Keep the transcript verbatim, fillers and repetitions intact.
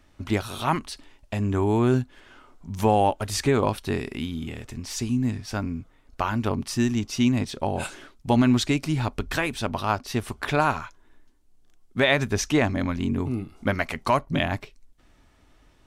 Man bliver ramt af noget, hvor, og det sker jo ofte i uh, den sene sådan barndom, tidlige teenageår, ja. hvor man måske ikke lige har begrebsapparat til at forklare, hvad er det, der sker med mig lige nu? Mm. Men man kan godt mærke,